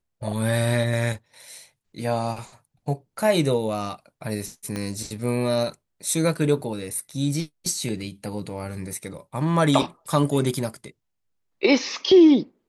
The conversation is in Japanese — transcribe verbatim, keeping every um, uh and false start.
ええ、いやー、北海道は、あれですね、自分は修学旅行でスキー実習で行ったことはあるんですけど、あんまりあ、観光できなくて。え、スキー